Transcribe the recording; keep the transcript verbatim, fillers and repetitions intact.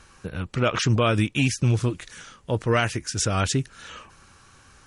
a production by the East Norfolk Operatic Society.